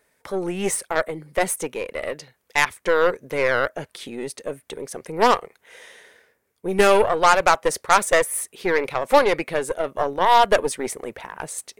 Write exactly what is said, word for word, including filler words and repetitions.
police are investigated after they're accused of doing something wrong. We know a lot about this process here in California because of a law that was recently passed